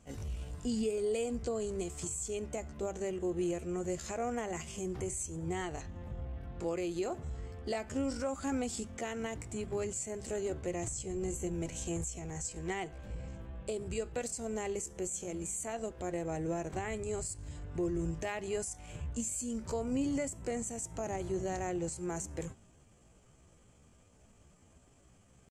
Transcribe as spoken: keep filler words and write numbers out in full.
y el lento e ineficiente actuar del gobierno dejaron a la gente sin nada. Por ello, la Cruz Roja Mexicana activó el Centro de Operaciones de Emergencia Nacional, envió personal especializado para evaluar daños, voluntarios y cinco mil despensas para ayudar a los más perjudicados.